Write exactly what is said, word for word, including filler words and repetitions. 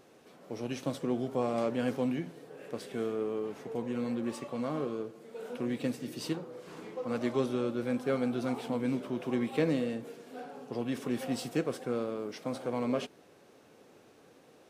Aujourd'hui, je pense que le groupe a bien répondu, parce qu'il ne faut pas oublier le nombre de blessés qu'on a. Euh, tout le week-end, c'est difficile. On a des gosses de, de vingt et un, vingt-deux ans qui sont avec nous tous, tous les week-ends. Et aujourd'hui, il faut les féliciter, parce que je pense qu'avant le match,